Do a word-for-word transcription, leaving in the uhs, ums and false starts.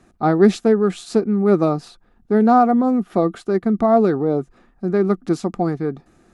I wish they were sittin' with us. They're not among folks they can parley with, and they look disappointed.